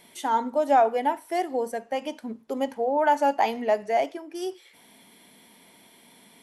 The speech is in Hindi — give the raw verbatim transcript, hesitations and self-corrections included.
शाम को जाओगे ना, फिर हो सकता है कि तुम तुम्हें थोड़ा सा टाइम लग जाए, क्योंकि